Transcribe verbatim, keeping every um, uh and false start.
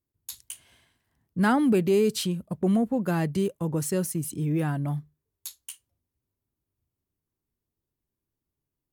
Na mgbede echi okpomọkụ ga-adị ogo Celsius iri anọ.